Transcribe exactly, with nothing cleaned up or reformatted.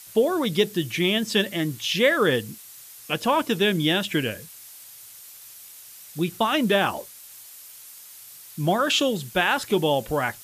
Before we get to Jansen and Jared, I talked to them yesterday. We find out Marshall's basketball practice